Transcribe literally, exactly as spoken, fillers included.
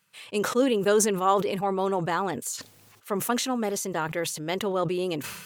including those involved in hormonal balance. From functional medicine doctors to mental well-being and